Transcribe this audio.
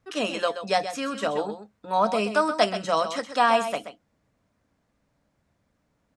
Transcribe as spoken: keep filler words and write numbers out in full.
星期六日朝早，我哋都定咗出街食。